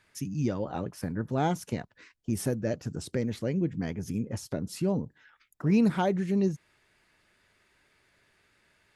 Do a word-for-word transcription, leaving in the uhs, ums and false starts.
C E O Alexander Vlaskamp. He said that to the Spanish language magazine Expansión. Green hydrogen is